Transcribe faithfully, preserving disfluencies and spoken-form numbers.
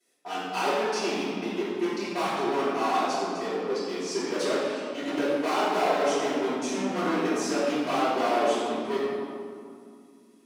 On either team, and get fifty-five to one odds with Taylor Biscuit in Mississippi. That's right. You can bet five dollars and win two hundred seventy-five dollars if you pick